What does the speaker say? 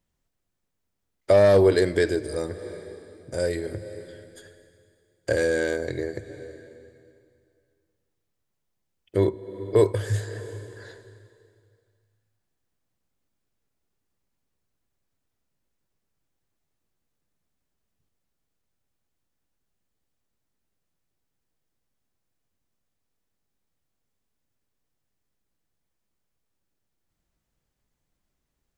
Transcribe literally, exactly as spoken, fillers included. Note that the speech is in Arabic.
اه والامبيدد اه. ايوه. آه جميل. أو. أو.